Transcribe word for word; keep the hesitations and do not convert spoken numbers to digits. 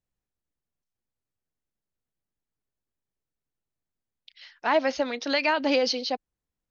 Ai, vai ser muito legal. Daí a gente